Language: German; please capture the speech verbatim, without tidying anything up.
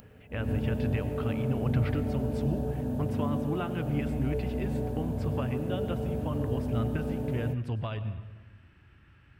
Er sicherte der Ukraine Unterstützung zu, und zwar so lange, wie es nötig ist, um zu verhindern, dass sie von Russland besiegt werden, so Biden.